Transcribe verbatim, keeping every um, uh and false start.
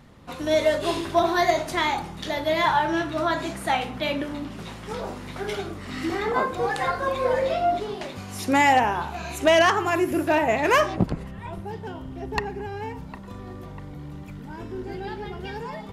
मेरे को बहुत अच्छा लग रहा है और मैं बहुत एक्साइटेड हूँ। स्मेरा स्मेरा हमारी दुर्गा है, है ना? अब बताओ कैसा लग रहा है?